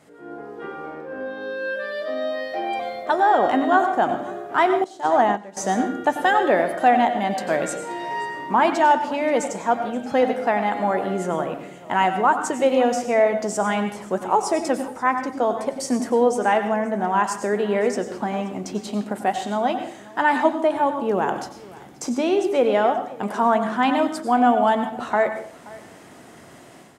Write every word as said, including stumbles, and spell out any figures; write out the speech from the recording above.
Hello and welcome. I'm Michelle Anderson, the founder of Clarinet Mentors. My job here is to help you play the clarinet more easily. And I have lots of videos here designed with all sorts of practical tips and tools that I've learned in the last thirty years of playing and teaching professionally, and I hope they help you out. Today's video I'm calling High Notes one oh one Part